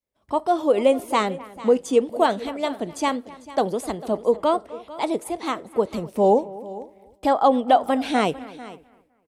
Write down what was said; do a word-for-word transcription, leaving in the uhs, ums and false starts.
Có cơ hội lên sàn mới chiếm khoảng hai mươi lăm phần trăm tổng số sản phẩm ô cốp đã được xếp hạng của thành phố. Theo ông Đậu Văn Hải,